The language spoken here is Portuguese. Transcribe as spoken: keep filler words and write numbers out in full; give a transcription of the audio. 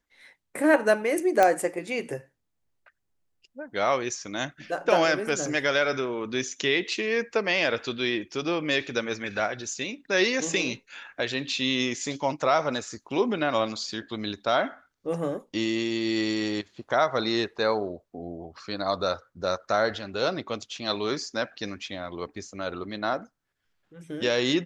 Cara, da mesma idade, você acredita? Legal isso, né? Da, da, Então, da é, mesma essa minha idade. galera do, do skate também era tudo, tudo meio que da mesma idade, assim. Daí, assim, Uhum, a gente se encontrava nesse clube, né, lá no Círculo Militar, uhum, e ficava ali até o, o final da, da tarde andando, enquanto tinha luz, né, porque não tinha, a pista não era iluminada. E uhum. aí,